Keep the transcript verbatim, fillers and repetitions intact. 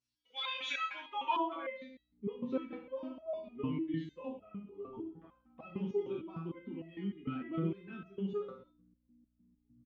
Puede ser fotógrafo. Non sei d'accordo? Non ti sto dando la colpa. Ma non solo del fatto che tu non mi aiuti mai, ma dove innanzi non sarà.